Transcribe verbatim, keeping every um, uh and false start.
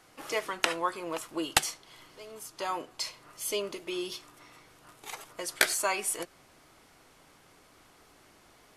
different than working with wheat. Things don't seem to be as precise and